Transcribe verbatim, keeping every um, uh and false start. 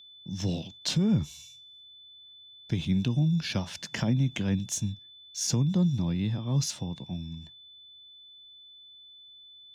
Worte. Behinderung schafft keine Grenzen, sondern neue Herausforderungen.